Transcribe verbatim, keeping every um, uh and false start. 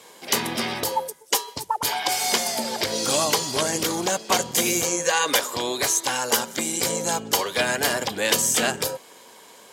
Como en una partida me jugué hasta la vida por ganarme esa